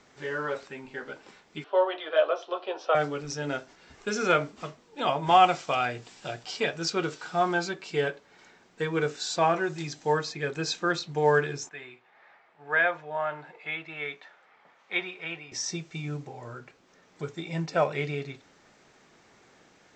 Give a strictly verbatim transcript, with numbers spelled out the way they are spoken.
Vera thing here, but before we do that, let's look inside what is in a, this is a, a you know, a modified uh, kit. This would have come as a kit. They would have soldered these boards together. This first board is the Rev one eighty-eight, eighty eighty C P U board with the Intel eighty eighty